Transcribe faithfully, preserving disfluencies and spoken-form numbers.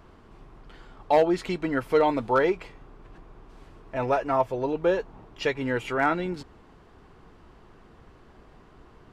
Always keeping your foot on the brake and letting off a little bit, checking your surroundings.